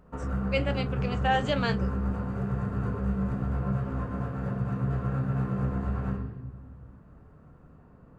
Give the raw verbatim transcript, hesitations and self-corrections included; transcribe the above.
Cuéntame, ¿por qué me estabas llamando?